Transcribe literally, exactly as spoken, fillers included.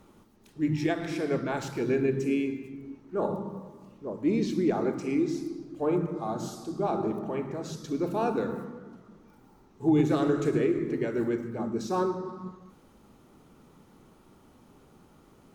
rejection of masculinity. No, no. These realities point us to God. They point us to the Father, who is honored today together with God the Son,